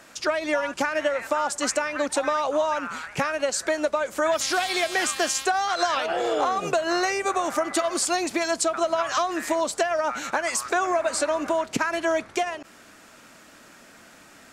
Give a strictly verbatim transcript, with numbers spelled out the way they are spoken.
Australia and Canada at fastest angle to Mark one. Canada spin the boat through. Australia missed the start line. Oh. Unbelievable from Tom Slingsby at the top of the line. Unforced error, and it's Phil Robertson on board Canada again.